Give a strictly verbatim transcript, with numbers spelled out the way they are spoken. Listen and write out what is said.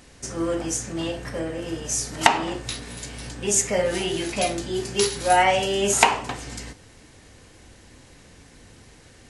Good, this milk curry is sweet. This curry you can eat with rice.